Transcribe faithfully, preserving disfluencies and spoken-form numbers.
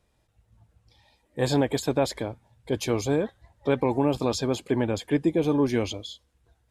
És en aquesta tasca que Chaucer rep algunes de les seves primeres crítiques elogioses.